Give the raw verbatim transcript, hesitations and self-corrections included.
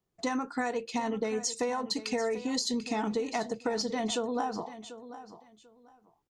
Democratic candidates failed to carry Houston County at the presidential level.